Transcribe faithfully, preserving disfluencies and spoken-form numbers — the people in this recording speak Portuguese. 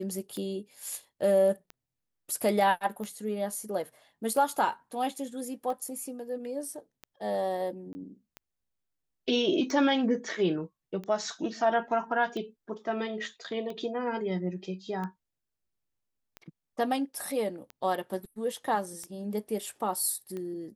Temos aqui, uh, se calhar, construir ácido leve. Mas lá está, estão estas duas hipóteses em cima da mesa. Um, E, e tamanho de terreno? Eu posso começar a procurar tipo, por tamanhos de terreno aqui na área, a ver o que é que há. tamanho de terreno, ora, para duas casas e ainda ter espaço de,